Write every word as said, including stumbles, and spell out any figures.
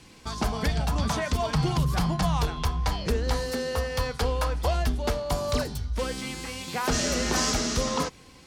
Chegou tudo, vambora. Foi, foi, foi, foi de brincadeira.